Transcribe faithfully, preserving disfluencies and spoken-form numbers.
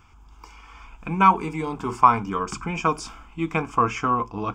And now if you want to find your screenshots, you can for sure look